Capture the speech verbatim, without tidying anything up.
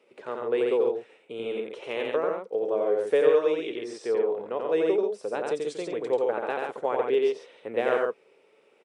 become legal in Canberra, although federally it is still not legal, so that's interesting. We talk about that for quite a bit, and there are